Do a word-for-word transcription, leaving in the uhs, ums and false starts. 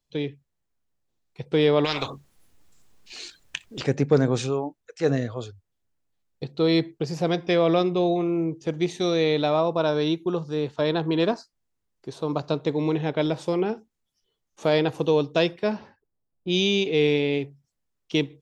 estoy, que estoy evaluando. ¿Y qué tipo de negocio tiene, José? Estoy precisamente evaluando un servicio de lavado para vehículos de faenas mineras, que son bastante comunes acá en la zona, faenas fotovoltaicas, y eh, que